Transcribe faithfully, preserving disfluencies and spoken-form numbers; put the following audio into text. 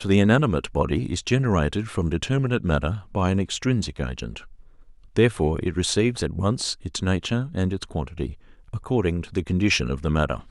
So the inanimate body is generated from determinate matter by an extrinsic agent. Therefore, it receives at once its nature and its quantity, according to the condition of the matter.